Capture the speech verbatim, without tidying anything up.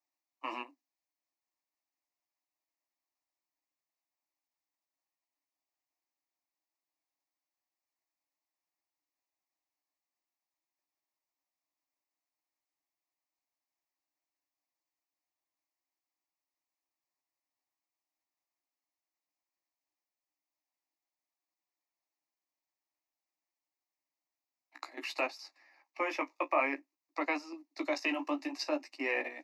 Uhum. Ok, gostaste. Pois, opá, por acaso tocaste aí num ponto interessante que é